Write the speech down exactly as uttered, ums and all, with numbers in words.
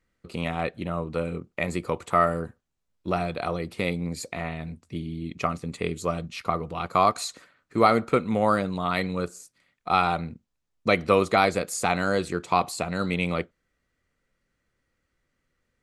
looking at, you know, the Anze Kopitar led L A Kings and the Jonathan Toews led Chicago Blackhawks, who I would put more in line with um like those guys at center as your top center, meaning like